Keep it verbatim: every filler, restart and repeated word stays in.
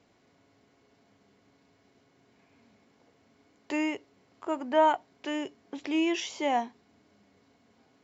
ты когда ты злишься